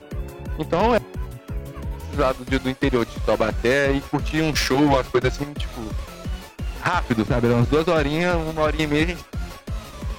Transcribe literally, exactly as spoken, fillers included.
Então é precisado do interior de Taubaté e curtir um show, uma coisa assim, tipo, rápido, sabe? Umas duas horinhas, uma horinha e meia, a gente